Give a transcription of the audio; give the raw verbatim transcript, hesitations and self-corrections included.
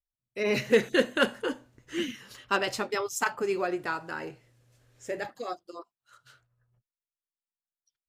E... Vabbè, ci abbiamo un sacco di qualità, dai. Sei d'accordo?